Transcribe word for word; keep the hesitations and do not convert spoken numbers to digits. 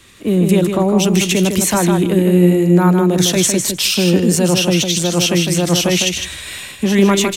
wielką, żebyście napisali na numer sześć zero trzy zero sześć zero sześć zero sześć. Jeżeli macie